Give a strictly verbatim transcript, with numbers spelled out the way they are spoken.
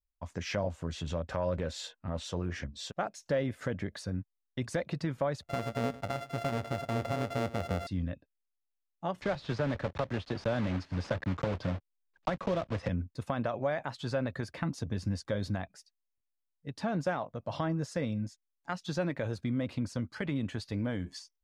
off-the-shelf versus autologous uh, solutions. That's Dave Fredrickson, Executive Vice President of AstraZeneca's unit. After AstraZeneca published its earnings for the second quarter, I caught up with him to find out where AstraZeneca's cancer business goes next. It turns out that behind the scenes, AstraZeneca has been making some pretty interesting moves.